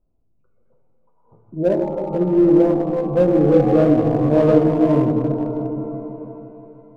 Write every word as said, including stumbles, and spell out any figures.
What do you want done with them while I was gone?